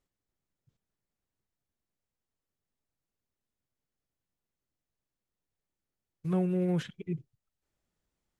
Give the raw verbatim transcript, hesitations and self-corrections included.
Não, não cheguei.